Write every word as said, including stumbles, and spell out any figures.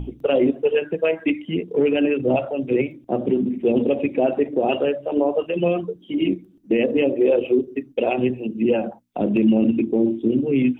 E para isso a gente vai ter que organizar também a produção para ficar adequada a essa nova demanda, que deve haver ajuste para reduzir a, a demanda de consumo, e isso